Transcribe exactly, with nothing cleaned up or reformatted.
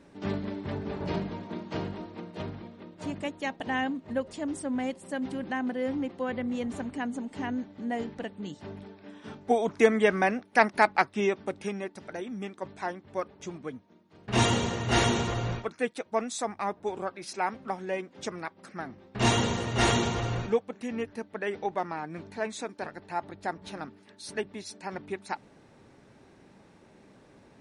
ជាកិច្ចចាប់ផ្ដើមលោកឈឹមសុមេតសូមជូនដើមរឿងនៃព័ត៌មានសំខាន់សំខាន់នៅព្រឹកនេះពួកឧទាមយេម៉ែនកាន់កាប់អគារប្រធានាធិបតីមានកំផែងព័ទ្ធជុំវិញប្រទេសជប៉ុនសូមឲ្យពួករដ្ឋអ៊ីស្លាមដោះលែងចំណាប់ខ្មាំងលោកប្រធានាធិបតីអូបាម៉ានឹងថ្លែងសុន្ទរកថាប្រចាំឆ្នាំស្ដីពីស្ថានភាពសហ